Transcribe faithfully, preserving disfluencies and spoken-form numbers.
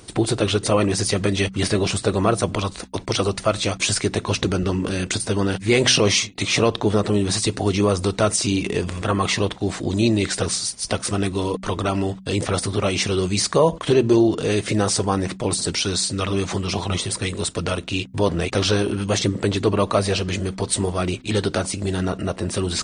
spółce, także cała inwestycja będzie dwudziestego szóstego marca, podczas, podczas otwarcia wszystkie te koszty będą e, przedstawione. Większość tych środków na tą inwestycję pochodziła z dotacji w ramach środków unijnych, z tak, z tak zwanego programu Infrastruktura i Środowisko, który był e, finansowany w Polsce przez Narodowy Fundusz Ochrony Środowiska i Gospodarki Wodnej. Także właśnie będzie dobra okazja, żebyśmy podsumowali, ile dotacji gmina na, na ten cel uzyskała.